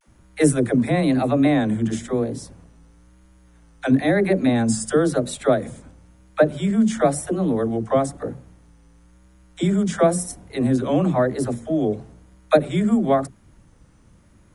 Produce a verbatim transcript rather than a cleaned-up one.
is the companion of a man who destroys. An arrogant man stirs up strife, but he who trusts in the Lord will prosper. He who trusts in his own heart is a fool, but he who walks